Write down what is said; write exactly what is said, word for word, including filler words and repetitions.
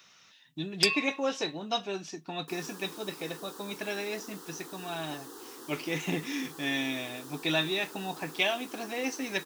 Yo, yo quería jugar el segundo, pero como que en ese tiempo dejé de jugar con mi tres D S y empecé como a... Porque, eh, porque la había como hackeado mi tres D S y después